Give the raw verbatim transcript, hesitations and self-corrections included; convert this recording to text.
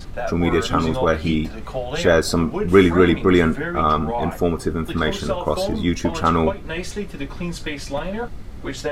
social media channels where he shares some really, really brilliant, um, informative information across his YouTube channel.